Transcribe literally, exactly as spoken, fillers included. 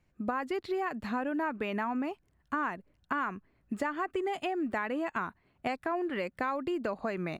Budget ᱨᱮᱭᱟᱜ ᱫᱷᱟᱨᱚᱱᱟ ᱵᱮᱱᱟᱣ ᱢᱮ ᱟᱨ ᱟᱢ ᱡᱟᱦᱟᱸ ᱛᱤᱱᱟᱹᱜ ᱮᱢ ᱫᱟᱲᱮᱭᱟᱜᱼᱟ ᱮᱠᱟᱣᱩᱱᱴ ᱨᱮ ᱠᱟᱹᱣᱰᱤ ᱫᱚᱦᱚᱭ ᱢᱮ ᱾